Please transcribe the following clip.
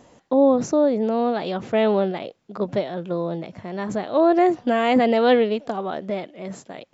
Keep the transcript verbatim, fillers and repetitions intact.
oh so you know like your friend won't like go back alone that kind then I was like oh that's nice I never really thought about that as like